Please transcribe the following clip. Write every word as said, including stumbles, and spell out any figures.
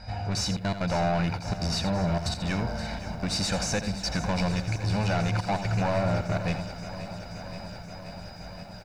aussi bien dans les compositions ou en studio, aussi sur scène, parce que quand j'en ai l'occasion, j'ai un écran avec moi, avec